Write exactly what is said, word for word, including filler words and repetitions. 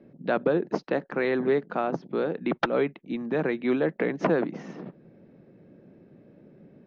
Double-stack railway cars were deployed in the regular train service.